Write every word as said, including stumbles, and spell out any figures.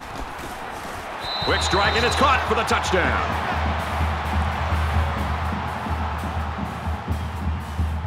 Quick strike, and it's caught for the touchdown.